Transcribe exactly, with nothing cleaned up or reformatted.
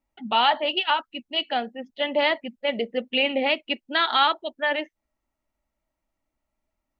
बात है कि आप कितने कंसिस्टेंट है, कितने डिसिप्लिन्ड है, कितना आप अपना रिस्क।